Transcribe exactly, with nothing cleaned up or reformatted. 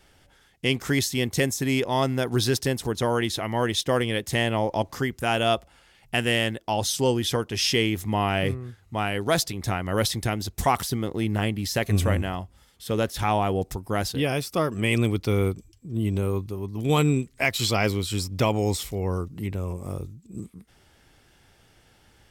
increase the intensity on the resistance where it's already, I'm already starting it at ten. I'll, I'll creep that up. And then I'll slowly start to shave my mm. my resting time. My resting time is approximately ninety seconds mm-hmm. right now. So that's how I will progress it. Yeah, I start mainly with the, you know, the, the one exercise which is doubles for, you know, uh,